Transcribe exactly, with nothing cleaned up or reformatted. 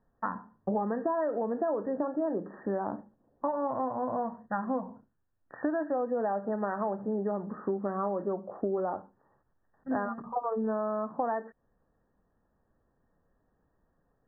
啊，我们在我们在我对象店里吃啊。哦哦哦哦哦，然后吃的时候就聊天嘛，然后我心里就很不舒服，然后我就哭了。然后呢，后来